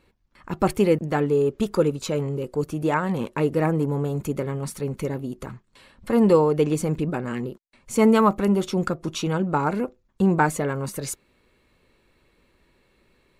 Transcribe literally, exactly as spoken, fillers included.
a partire dalle piccole vicende quotidiane ai grandi momenti della nostra intera vita. Prendo degli esempi banali. Se andiamo a prenderci un cappuccino al bar, in base alla nostra esperienza,